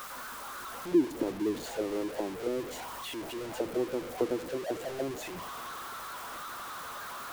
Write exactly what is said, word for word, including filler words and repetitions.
He published several pamphlets, chiefly in support of Protestant ascendancy.